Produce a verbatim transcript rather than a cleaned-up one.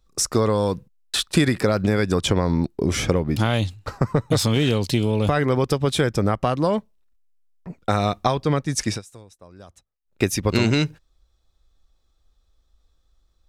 skoro štyrikrát nevedel, čo mám už robiť. Hej, ja som videl, ty vole. Fakt, lebo to počuje, to napadlo a automaticky sa z toho stal ľad. Keď si potom... Mm-hmm.